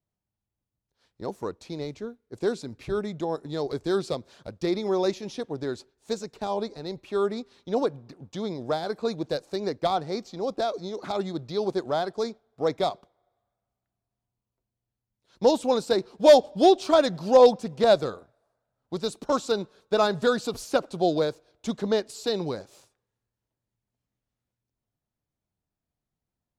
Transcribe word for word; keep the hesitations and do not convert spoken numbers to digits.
You know, for a teenager, if there's impurity, you know, if there's um, a dating relationship where there's physicality and impurity, you know what doing radically with that thing that God hates, you know what that, you know how you would deal with it radically? Break up. Most want to say, well, we'll try to grow together with this person that I'm very susceptible with to commit sin with.